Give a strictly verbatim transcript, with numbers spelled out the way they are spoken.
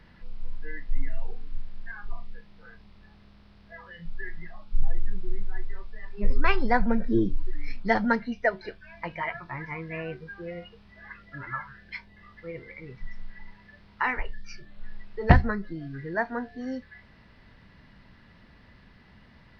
Sergio? Now about this person. Well then, Sergio, I do believe I dealt that. Here's my love monkey. Love monkey, so cute. I got it for Valentine's Day this year. Wait a minute, I need to. Alright. The love monkey. The love monkey.